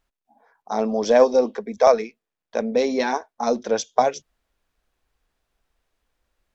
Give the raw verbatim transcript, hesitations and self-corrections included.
Al Museu del Capitoli també hi ha altres parts